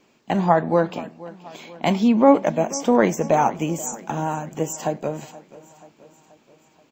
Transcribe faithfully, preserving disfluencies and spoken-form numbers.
and hardworking. And he wrote about stories about these uh, this type of